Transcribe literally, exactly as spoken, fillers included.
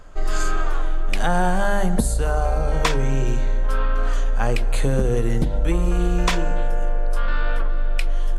I'm sorry, I couldn't be